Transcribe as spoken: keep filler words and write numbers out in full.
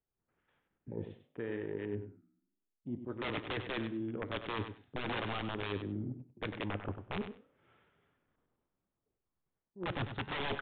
Este, y pues lo que es el, o sea, que es un hermano del, del que mató a Saúl. O sea, supongo